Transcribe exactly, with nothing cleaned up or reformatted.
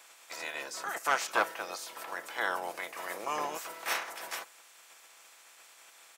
Easy it is. Alright, first step to this repair will be to remove